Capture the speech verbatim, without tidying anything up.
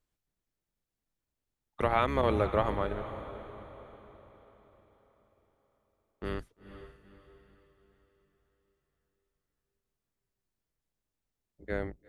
جراحة عامة ولا جراحة معينة؟ مم. جامد.